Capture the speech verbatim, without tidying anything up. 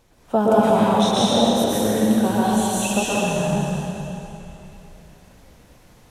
war die Vorstadt des Königreichs Schottland.